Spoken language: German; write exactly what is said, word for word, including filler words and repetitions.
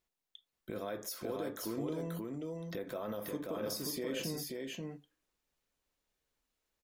Bereits vor Bereits der Gründung, vor der, Gründung der Ghana Football Association